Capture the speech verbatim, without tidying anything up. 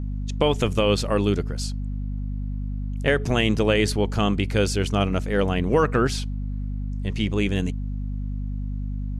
Both of those are ludicrous. Airplane delays will come because there's not enough airline workers and people even in the